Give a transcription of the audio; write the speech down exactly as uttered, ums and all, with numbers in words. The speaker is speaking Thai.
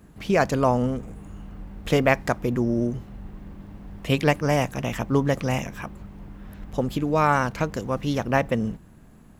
พี่อาจจะลอง playback กลับไปดูเทคแรกๆก็ได้ครับรูปแรกๆครับผมคิดว่าถ้าเกิดว่าพี่อยากได้เป็น